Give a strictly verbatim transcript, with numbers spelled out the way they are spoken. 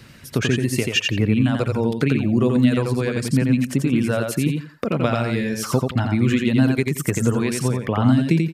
stošesťdesiatštyri navrhol tri úrovne rozvoja vesmírnych civilizácií. Prvá je schopná využiť energetické zdroje svojej planéty,